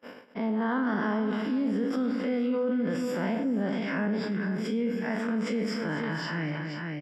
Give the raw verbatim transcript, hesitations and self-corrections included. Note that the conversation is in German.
Entnahme all vier Sitzungsperioden des Zweiten Vatikanischen Konzils als Konzilsvollzeit.